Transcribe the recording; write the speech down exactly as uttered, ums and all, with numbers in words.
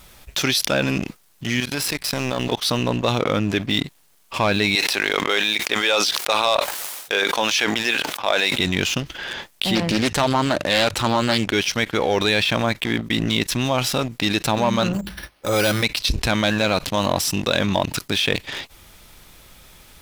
turistlerin yüzde sekseninden doksanından daha önde bir hale getiriyor. Böylelikle birazcık daha e, konuşabilir hale geliyorsun. Ki evet. dili tamamen, eğer tamamen göçmek ve orada yaşamak gibi bir niyetin varsa dili tamamen Hı-hı. öğrenmek için temeller atman aslında en mantıklı şey.